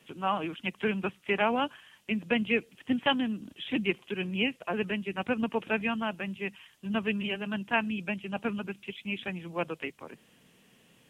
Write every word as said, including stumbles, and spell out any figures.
no, już niektórym doskwierała, więc będzie w tym samym szybie, w którym jest, ale będzie na pewno poprawiona, będzie z nowymi elementami i będzie na pewno bezpieczniejsza niż była do tej pory.